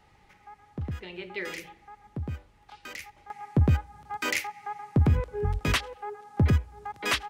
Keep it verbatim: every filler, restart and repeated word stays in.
It's gonna get dirty.